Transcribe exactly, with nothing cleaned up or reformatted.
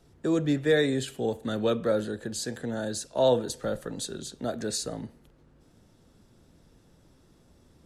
It would be very useful if my web browser could synchronize all of its preferences, not just some.